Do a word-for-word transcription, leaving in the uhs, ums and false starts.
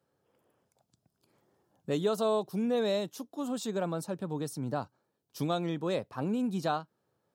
네, 이어서 국내외 축구 소식을 한번 살펴보겠습니다. 중앙일보의 박린 기자.